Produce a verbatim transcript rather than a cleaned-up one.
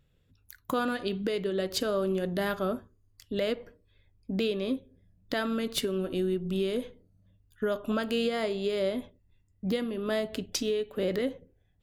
Kono ibedo laco nyo dako leb dini tam me cungo i wi bye rok ma gia iye jami ma kitye kwede.